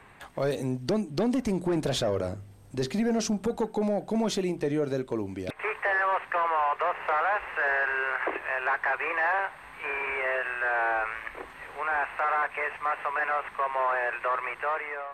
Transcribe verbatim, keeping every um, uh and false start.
¿Dónde te encuentras ahora? Descríbenos un poco cómo, cómo es el interior del Columbia. Aquí tenemos como dos salas, el, la cabina y el, um, una sala que es más o menos como el dormitorio.